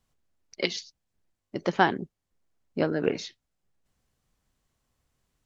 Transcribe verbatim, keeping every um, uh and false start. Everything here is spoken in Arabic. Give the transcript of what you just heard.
قشطة. اتفقنا. يلا يا باشا.